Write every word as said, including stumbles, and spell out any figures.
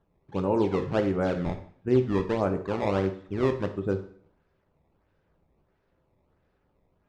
kuna olukord häbiväärne, riigi ja kohalike omavalitsuste jõudmatusest